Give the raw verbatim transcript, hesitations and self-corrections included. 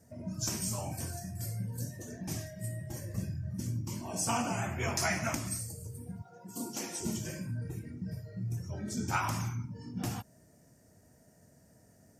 好，沙袋不要摆弄，出拳出拳，控制他。